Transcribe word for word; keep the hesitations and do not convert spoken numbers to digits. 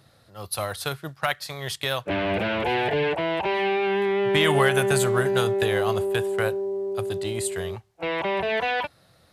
notes are. So if you're practicing your scale, be aware that there's a root note there on the fifth fret of the D string.